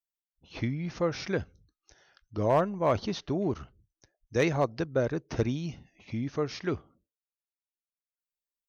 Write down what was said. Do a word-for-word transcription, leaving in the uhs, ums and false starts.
Kyførsle. Garden var ikke stor, de hadde bare tre kyførsler.